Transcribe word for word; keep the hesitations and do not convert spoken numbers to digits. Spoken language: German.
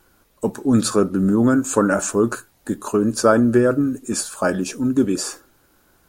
Ob unsere Bemühungen von Erfolg gekrönt sein werden, ist freilich ungewiss.